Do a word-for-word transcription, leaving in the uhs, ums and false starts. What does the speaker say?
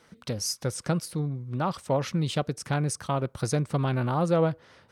Gibt es. Das kannst du nachforschen. Ich habe jetzt keines gerade präsent vor meiner Nase, aber